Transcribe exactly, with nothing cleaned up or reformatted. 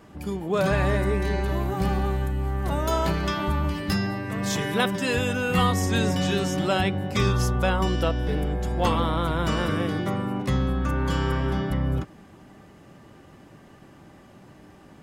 away. She left her losses just like gifts bound up in twine.